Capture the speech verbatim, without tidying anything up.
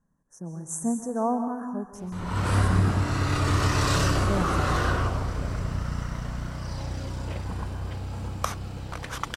So I centered all my hopes on this.